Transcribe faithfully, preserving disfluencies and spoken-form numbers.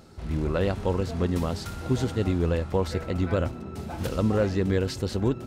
di wilayah Polres Banyumas, khususnya di wilayah Polsek Aji Barang. Dalam razia miras tersebut,